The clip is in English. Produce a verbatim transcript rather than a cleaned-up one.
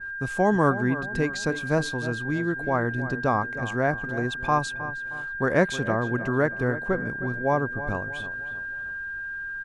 The former agreed to take such vessels as we required into dock as rapidly as possible, where Exeter would direct their equipment with water propellers.